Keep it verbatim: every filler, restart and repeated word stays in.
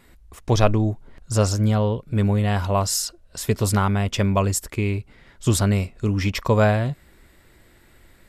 V pořadu zazněl mimo jiné hlas světoznámé čembalistky Zuzany Růžičkové.